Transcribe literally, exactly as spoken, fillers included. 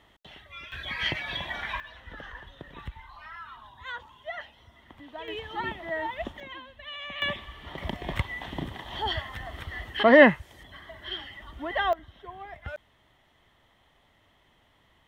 Right here. Without short.